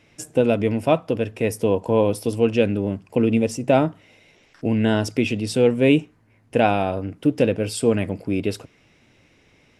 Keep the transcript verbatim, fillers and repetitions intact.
l'abbiamo fatto perché sto, co- sto svolgendo con l'università una specie di survey tra tutte le persone con cui riesco